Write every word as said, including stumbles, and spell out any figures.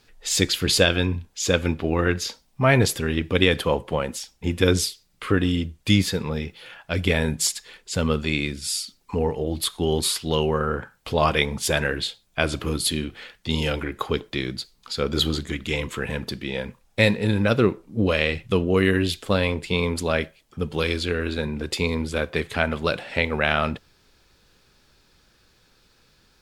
six for seven, seven boards, minus three, but he had twelve points. He does pretty decently against some of these more old school, slower, plodding centers, as opposed to the younger, quick dudes. So this was a good game for him to be in. And in another way, the Warriors playing teams like the Blazers and the teams that they've kind of let hang around,